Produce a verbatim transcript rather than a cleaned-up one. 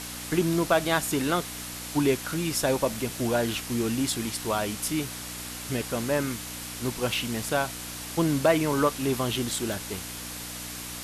Plim nous pas gen assez langue pour l'écrit, ça yo pas gen courage pour yo lire sur l'histoire Haïti, mais quand même nous prenons ça pour nous bailler l'autre l'évangile sur la terre.